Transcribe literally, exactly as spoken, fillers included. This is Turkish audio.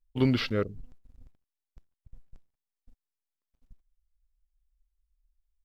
olduğunu düşünüyorum.